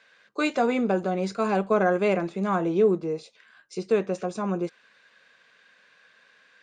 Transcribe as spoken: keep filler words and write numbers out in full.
Kui ta Wimbledonis kahel korral veerandfinaali jõudis, siis töötas tal samuti